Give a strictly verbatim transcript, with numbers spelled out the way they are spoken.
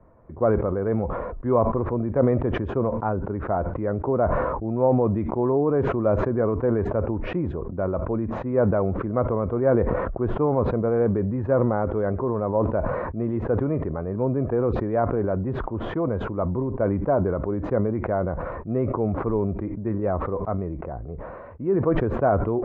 di quali parleremo più approfonditamente, ci sono altri fatti. Ancora un uomo di colore sulla sedia a rotelle è stato ucciso dalla polizia. Da un filmato amatoriale quest'uomo sembrerebbe disarmato e ancora una volta negli Stati Uniti, ma nel mondo intero, si riapre la discussione sulla brutalità della polizia americana nei confronti degli afroamericani. Ieri poi c'è stato